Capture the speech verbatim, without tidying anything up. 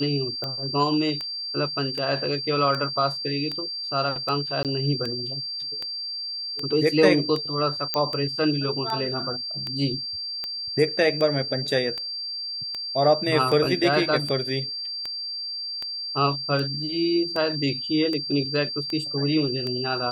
नहीं होता है गांव में। मतलब पंचायत अगर केवल ऑर्डर पास करेगी तो सारा काम शायद नहीं बढ़ेगा। तो इसलिए देखते हैं उनको थोड़ा सा कॉपरेशन भी लोगों से लेना पड़ता है जी। देखता है एक बार मैं पंचायत। और आपने हाँ फर्जी देखी है पंचायत क्या, अब। फर्जी? हाँ फर्जी शायद देखी है लेकिन एग्जैक्ट उसकी स्टोरी मुझे नहीं याद आ